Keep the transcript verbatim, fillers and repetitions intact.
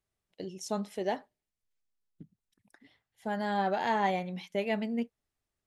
الصنف ده. فأنا بقى يعني محتاجة منِّك